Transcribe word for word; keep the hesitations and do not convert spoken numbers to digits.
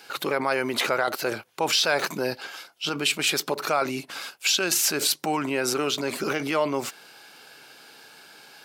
które mają mieć charakter powszechny, żebyśmy się spotkali wszyscy wspólnie z różnych regionów.